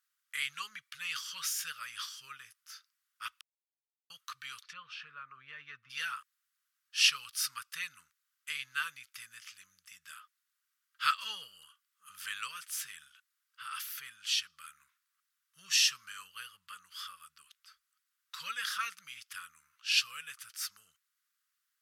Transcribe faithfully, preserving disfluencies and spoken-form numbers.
אינו מפני חוסר היכולת. הפעמוק ביותר שלנו היא הידיעה שעוצמתנו אינה ניתנת למדידה. האור ולא הצל, האפל שבנו, הוא שמעורר בנו חרדות. כל אחד מאיתנו שואל את עצמו,